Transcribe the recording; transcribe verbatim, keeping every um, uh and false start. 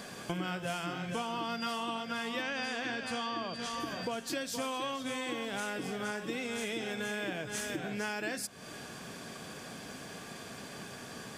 اومدم با نامه تو با چه شوقی از مدینه نرس